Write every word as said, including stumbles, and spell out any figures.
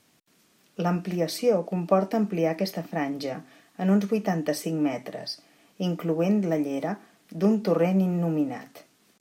L'ampliació comporta ampliar aquesta franja en uns vuitanta-cinc metres, incloent la llera d'un torrent innominat.